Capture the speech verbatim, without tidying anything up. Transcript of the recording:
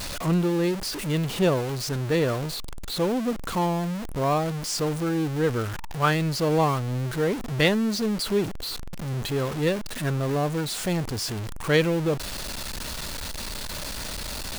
undulates in hills and dales, so the calm, broad, silvery river winds along in great bends and sweeps, until it and the lover's fantasy cradle the